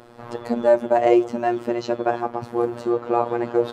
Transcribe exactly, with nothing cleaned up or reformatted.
Come down for about eight and then finish up about half past one, two o'clock when it goes